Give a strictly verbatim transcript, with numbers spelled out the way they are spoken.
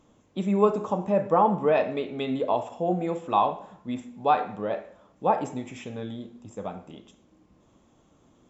If you were to compare brown bread made mainly of wholemeal flour with white bread, what is nutritionally disadvantaged?